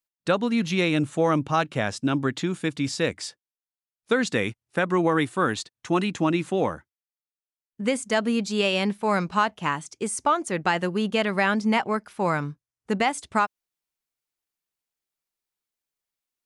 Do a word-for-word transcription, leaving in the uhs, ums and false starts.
W G A N Forum Podcast number two fifty-six. Thursday, February first, twenty twenty-four. This W G A N Forum podcast is sponsored by the We Get Around Network Forum, the best prop